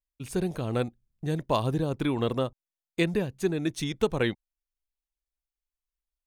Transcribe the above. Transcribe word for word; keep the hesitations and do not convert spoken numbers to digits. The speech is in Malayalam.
മത്സരം കാണാൻ ഞാൻ പാതിരാത്രി ഉണർന്നാ എന്റെ അച്ഛൻ എന്നെ ചീത്ത പറയും.